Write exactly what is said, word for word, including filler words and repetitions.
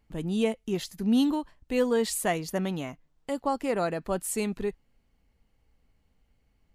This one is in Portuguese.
Companhia este domingo pelas seis da manhã. A qualquer hora pode sempre